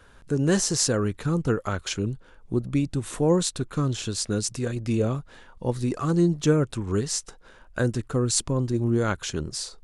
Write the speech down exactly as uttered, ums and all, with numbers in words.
The necessary counteraction would be to force to consciousness the idea of the uninjured wrist and the corresponding reactions.